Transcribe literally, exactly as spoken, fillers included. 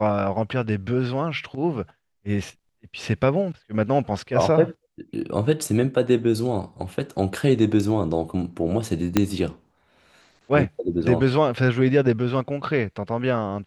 pour euh, remplir des besoins, je trouve. Et, c- et puis c'est pas bon, parce que maintenant on pense qu'à En ça. fait, euh, en fait, c'est même pas des besoins. En fait, on crée des besoins. Donc, m- pour moi, c'est des désirs. Même Ouais, pas des des besoins. besoins, enfin je voulais dire des besoins concrets, t'entends bien, hein.